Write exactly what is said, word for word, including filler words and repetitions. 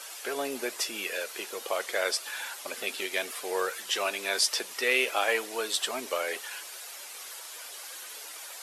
Spilling the Tea at Pico Podcast. I want to thank you again for joining us. Today I was joined by